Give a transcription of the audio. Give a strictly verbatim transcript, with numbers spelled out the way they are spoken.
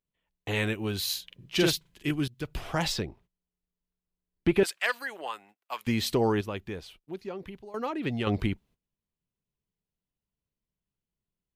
And it was just, it was depressing. Because every one of these stories like this, with young people or not even young people,